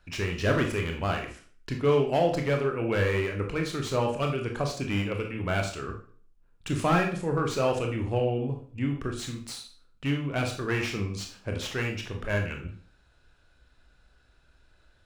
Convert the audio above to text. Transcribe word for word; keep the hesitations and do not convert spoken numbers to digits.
to change everything in life, to go altogether away and to place herself under the custody of a new master, to find for herself a new home, new pursuits, new aspirations, and a strange companion.